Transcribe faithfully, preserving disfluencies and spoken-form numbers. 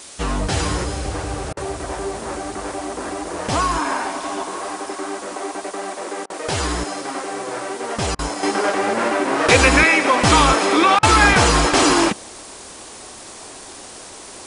In the name of God's glory.